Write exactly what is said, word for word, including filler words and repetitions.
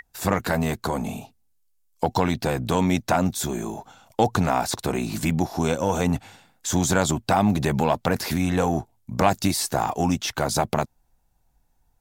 Frkanie koní. Okolité domy tancujú. Okná, z ktorých vybuchuje oheň, sú zrazu tam, kde bola pred chvíľou blatistá ulička zaprat.